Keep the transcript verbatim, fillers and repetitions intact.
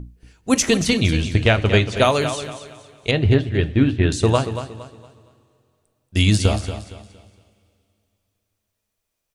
which continues to captivate scholars and history enthusiasts alike. These are